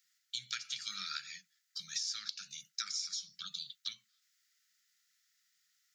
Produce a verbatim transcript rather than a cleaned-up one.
In particolare, come sorta di tassa sul prodotto,